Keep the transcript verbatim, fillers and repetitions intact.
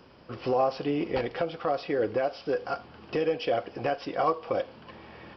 velocity, and it comes across here. That's the dead end shaft, and that's the output.